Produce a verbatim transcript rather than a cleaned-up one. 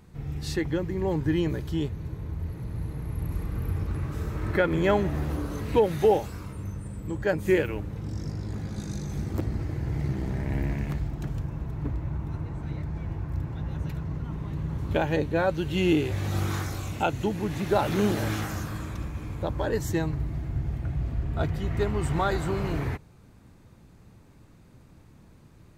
Chegando em Londrina aqui, o caminhão tombou no canteiro. Carregado de adubo de galinha. Tá aparecendo. Aqui temos mais um